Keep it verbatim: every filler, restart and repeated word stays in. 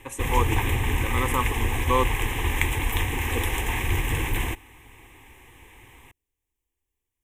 نفس فاضي لما مثلا في المحيطات.